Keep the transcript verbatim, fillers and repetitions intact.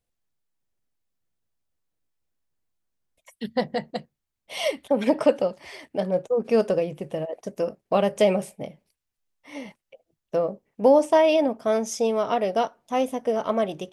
そんなこと、あの、東京都が言ってたら、ちょっと笑っちゃいますね。と、防災への関心はあるが、対策があまりで